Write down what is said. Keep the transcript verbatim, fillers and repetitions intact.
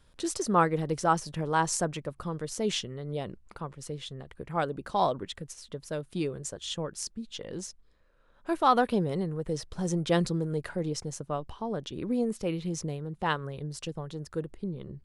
Just as Margaret had exhausted her last subject of conversation, and yet conversation that could hardly be called, which consisted of so few and such short speeches, her father came in, and with his pleasant gentlemanly courteousness of apology, reinstated his name and family in Mister Thornton's good opinion.